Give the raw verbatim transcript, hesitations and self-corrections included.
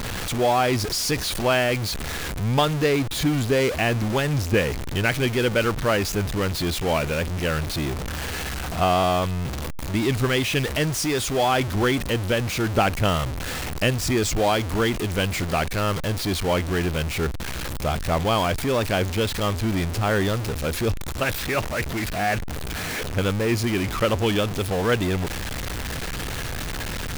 Wise, Six Flags, Monday, Tuesday, and Wednesday. You're not going to get a better price than through N C S Y, that I can guarantee you. Um, the information, N C S Y great adventure dot com. N C S Y great adventure dot com. N C S Y great adventure dot com. Wow, I feel like I've just gone through the entire Yontif. I feel, I feel like we've had an amazing and incredible Yontif already, and